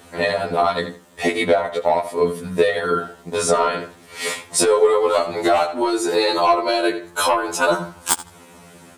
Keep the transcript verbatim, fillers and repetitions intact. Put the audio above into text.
and I piggybacked off of their design. So what I went out and got was an automatic car antenna.